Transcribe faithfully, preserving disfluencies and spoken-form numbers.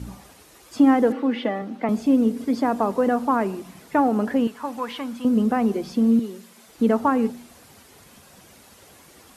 亲爱的父神，感谢你赐下宝贵的话语，让我们可以透过圣经明白你的心意。你的话语